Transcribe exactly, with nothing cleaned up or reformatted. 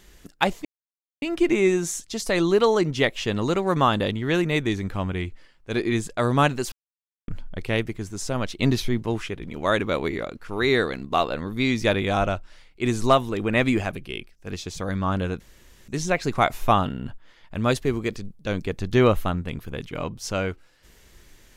I th- think it is just a little injection, a little reminder, and you really need these in comedy, that it is a reminder that's okay, because there's so much industry bullshit and you're worried about where your career and blah, blah, and reviews, yada, yada. It is lovely whenever you have a gig that it's just a reminder that this is actually quite fun, and most people get to don't get to do a fun thing for their job, so